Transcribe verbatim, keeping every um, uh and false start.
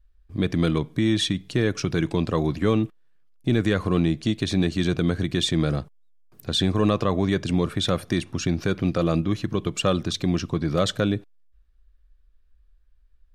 Με τη μελοποίηση και εξωτερικών τραγουδιών είναι διαχρονική και συνεχίζεται μέχρι και σήμερα. Τα σύγχρονα τραγούδια της μορφής αυτής που συνθέτουν ταλαντούχοι πρωτοψάλτες και μουσικοδιδάσκαλοι